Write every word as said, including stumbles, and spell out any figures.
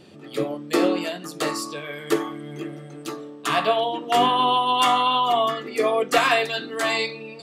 your millions, mister. I don't want your diamond ring.